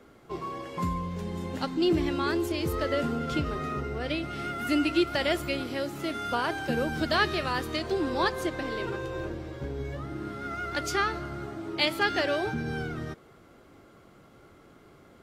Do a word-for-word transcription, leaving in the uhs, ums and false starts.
अपनी मेहमान से इस कदर रूठी मत हो। अरे जिंदगी तरस गई है, उससे बात करो, खुदा के वास्ते तुम मौत से पहले मत हो। अच्छा ऐसा करो